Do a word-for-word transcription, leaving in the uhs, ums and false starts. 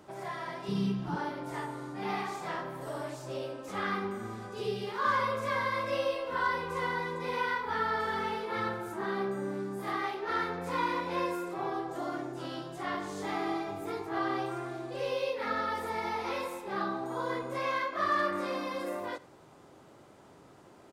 Die Polter, der stapft durch den Tann. Die Holter, die Polter, der Weihnachtsmann. Sein Mantel ist rot und die Taschen sind weit. Die Nase ist blau und der Bart ist